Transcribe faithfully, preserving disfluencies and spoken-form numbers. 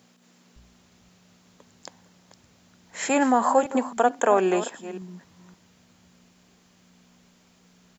фильм охотник про троллей